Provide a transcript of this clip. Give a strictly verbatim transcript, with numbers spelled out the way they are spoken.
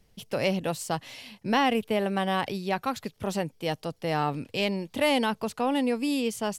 vaihtoehdossa määritelmänä ja kaksikymmentä prosenttia toteaa en treenaa, koska olen jo viisas